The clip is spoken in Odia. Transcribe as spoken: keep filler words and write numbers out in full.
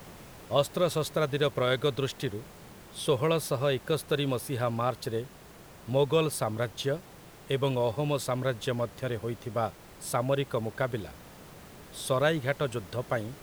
अस्त्रशस्त्रादिर प्रयोग दृष्टिରୁ ଷୋହଳଶହ ଏକସ୍ତରୀ ମସିହା ମାର୍ଚ୍ଚରେ ମୋଗଲ ସାମ୍ରାଜ୍ୟ ଏବଂ ଅହୋମ ସାମ୍ରାଜ୍ୟ ମଧ୍ୟରେ ହୋଇଥିବା ସାମରିକ ମୁକାବିଲା ସରାଇଘାଟ ଯୁଦ୍ଧ ପାଇଁ